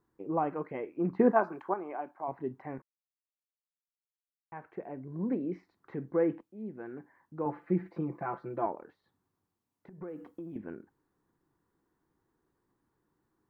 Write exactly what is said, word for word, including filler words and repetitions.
like, okay, in two thousand twenty, I profited ten. I have to at least, to break even, go fifteen thousand dollars. To break even.